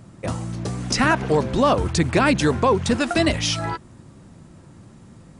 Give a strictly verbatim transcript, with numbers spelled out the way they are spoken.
Tap or blow to guide your boat to the finish.